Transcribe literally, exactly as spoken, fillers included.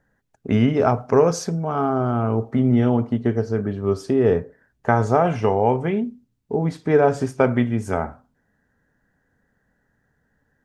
E a próxima opinião aqui que eu quero saber de você é: casar jovem ou esperar se estabilizar?